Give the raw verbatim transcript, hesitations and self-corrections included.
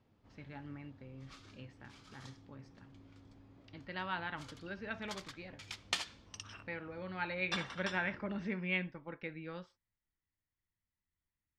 si realmente es esa la respuesta. Él te la va a dar, aunque tú decidas hacer lo que tú quieras. Pero luego no alegues, ¿verdad?, desconocimiento, porque Dios